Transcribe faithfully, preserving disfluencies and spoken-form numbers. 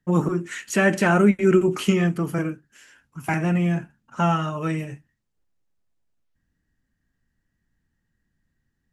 वो शायद चारों यूरोप की हैं तो फिर फायदा नहीं है। हाँ वही है।